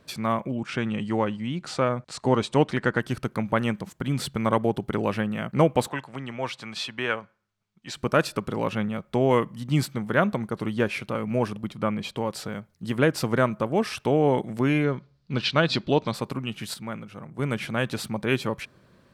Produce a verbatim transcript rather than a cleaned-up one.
на улучшение ю ай ю экс, скорость отклика каких-то компонентов, в принципе, на работу приложения. Но поскольку вы не можете на себе испытать это приложение, то единственным вариантом, который я считаю может быть в данной ситуации, является вариант того, что вы начинаете плотно сотрудничать с менеджером, вы начинаете смотреть вообще